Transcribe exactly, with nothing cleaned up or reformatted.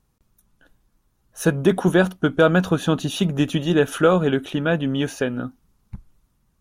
Cette découverte peut permettre aux scientifiques d'étudier la flore et le climat du Miocène.